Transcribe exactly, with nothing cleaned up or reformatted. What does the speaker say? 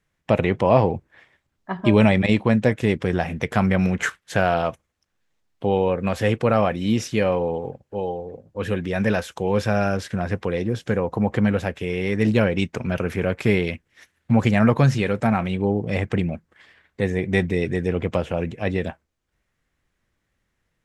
para arriba y para abajo. Y Ajá. bueno, ahí me di cuenta que pues la gente cambia mucho. O sea, por, no sé si por avaricia o, o, o se olvidan de las cosas que uno hace por ellos, pero como que me lo saqué del llaverito. Me refiero a que como que ya no lo considero tan amigo ese primo desde, desde, desde lo que pasó a- ayer.